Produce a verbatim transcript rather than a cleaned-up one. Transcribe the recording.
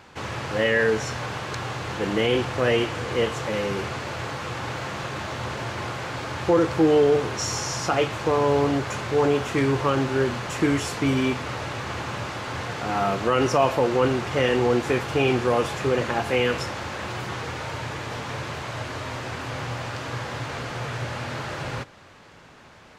There's the nameplate. It's a Portacool Cyclone twenty-two hundred two-speed. Uh, runs off a one ten, one fifteen, draws two and a half amps.